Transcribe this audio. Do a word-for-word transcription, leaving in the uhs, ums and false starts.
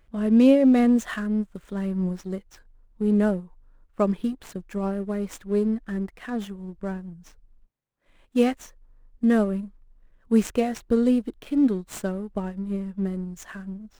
By mere men's hands the flame was lit, we know, from heaps of dry waste wing and casual brands. Yet, knowing, we scarce believe it kindled so by mere men's hands.